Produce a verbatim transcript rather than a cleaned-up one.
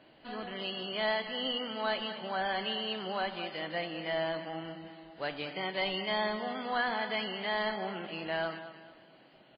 ذرياتهم وإخوانهم واجتبيناهم, واجتبيناهم وهديناهم إلى